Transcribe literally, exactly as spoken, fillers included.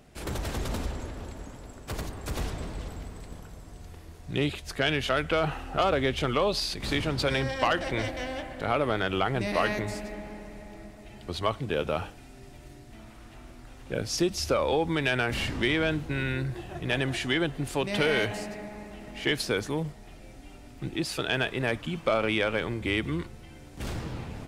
Nichts, keine Schalter. Ah, da geht schon los. Ich sehe schon seinen Balken. Der hat aber einen langen Balken. Was macht denn der da? Der sitzt da oben in einer schwebenden, in einem schwebenden Fauteuil, Chefsessel, und ist von einer Energiebarriere umgeben.